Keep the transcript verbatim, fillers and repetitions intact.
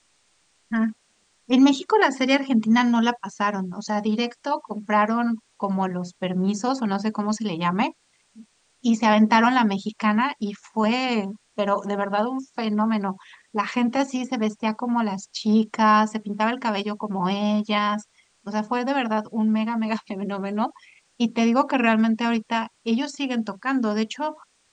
Ajá. En México la serie argentina no la pasaron, o sea, directo compraron como los permisos o no sé cómo se le llame y se aventaron la mexicana y fue, pero de verdad un fenómeno. La gente así se vestía como las chicas, se pintaba el cabello como ellas, o sea, fue de verdad un mega, mega fenómeno. Y te digo que realmente ahorita ellos siguen tocando. De hecho,